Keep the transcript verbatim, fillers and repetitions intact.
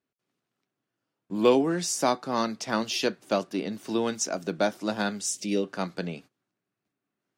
Lower Saucon Township felt the influence of the Bethlehem Steel Company.